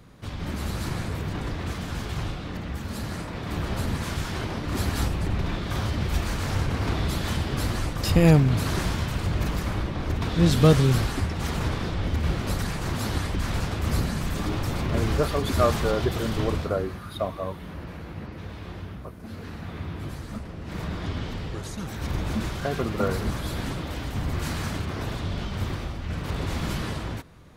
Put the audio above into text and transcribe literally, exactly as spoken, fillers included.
Tim. ايش بدل؟ The house have uh, different warp drive somehow. Hyper drives.